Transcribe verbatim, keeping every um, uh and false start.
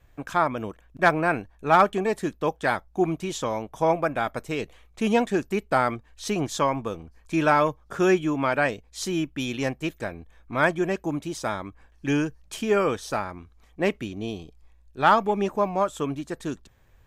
ฆ่ามนุษย์ดังนั้นลาวจึงได้ถูกตกจากกลุ่มที่สองของบรรดาประเทศที่ยังถูกติดตามสิ่งซ้อมเบิ่งที่ลาวเคยอยู่มาได้สี่ปีเรียนติดกันมาอยู่ในกลุ่มที่สามหรือ Tier สามในปีนี้ลาวบ่มีความเหมาะสมที่จะถูก